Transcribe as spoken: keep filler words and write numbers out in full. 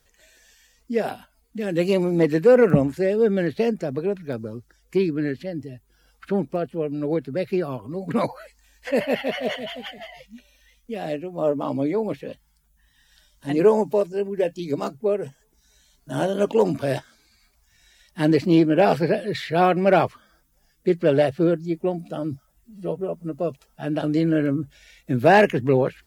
Ja, ja, dan gingen we met de deur rond. We hebben een cent, begrijp ik dat wel. Kregen we een cent. Op zo'n plaats worden we nog ooit weggejaagd, ook nog. Ja, toen waren we allemaal jongens. Hè. En die rommelpotten, hoe dat die gemaakt worden, dan hadden we een klomp. Hè. En de sneeuw maar af, schaar maar af. Dit wel even voor die klomp dan op, op een pot. En dan in een, een varkensbloos.